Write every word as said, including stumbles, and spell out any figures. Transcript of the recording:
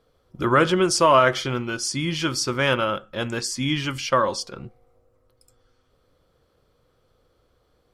The regiment saw action in the Siege of Savannah and the Siege of Charleston.